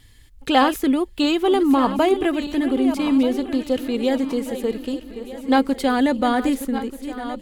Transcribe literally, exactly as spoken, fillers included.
క్లాసులో కేవలం మా అబ్బాయి ప్రవర్తన గురించే మ్యూజిక్ టీచర్ ఫిర్యాదు చేసేసరికి నాకు చాలా బాధేసింది.